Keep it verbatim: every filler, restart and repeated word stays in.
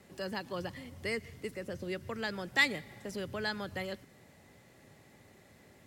toda esa cosa. Entonces, dice que se subió por las montañas, se subió por las montañas.